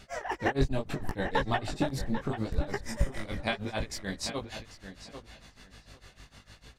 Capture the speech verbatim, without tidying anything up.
There is no proof there. My students can prove it. I've had that experience. So,